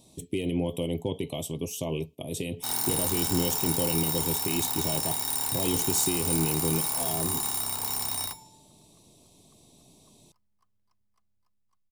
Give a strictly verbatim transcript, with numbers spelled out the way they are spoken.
pienimuotoinen kotikasvatus sallittaisiin, joka siis myöskin todennäköisesti iskisi aika rajusti siihen niin kuin, ää,